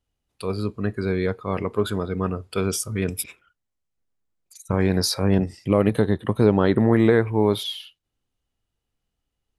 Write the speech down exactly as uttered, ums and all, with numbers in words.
Todo se supone que se debía acabar la próxima semana, entonces está bien. Está bien, está bien. La única que creo que se me va a ir muy lejos.